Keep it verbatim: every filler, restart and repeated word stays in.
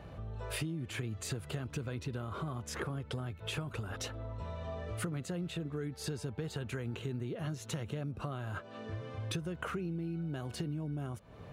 Few treats have captivated our hearts quite like chocolate. From its ancient roots as a bitter drink in the Aztec Empire to the creamy melt-in-your-mouth